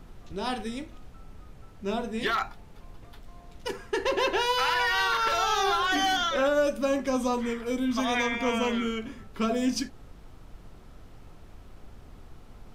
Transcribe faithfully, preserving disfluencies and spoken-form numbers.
Neredeyim? Neredeyim? Ya. Evet ben kazandım. Örümcek adam kazandı. Kaleye çık.